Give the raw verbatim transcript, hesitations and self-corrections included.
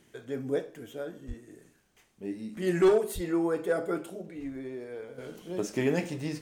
Des mouettes, tout ça. Mais il... Puis l'eau, si l'eau était un peu trop... Puis, euh, Parce qu'il y en a qui disent